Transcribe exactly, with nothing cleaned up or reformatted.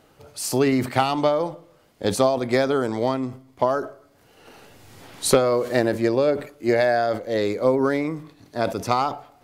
sleeve combo. It's all together in one part. So, and if you look, you have a O-ring at the top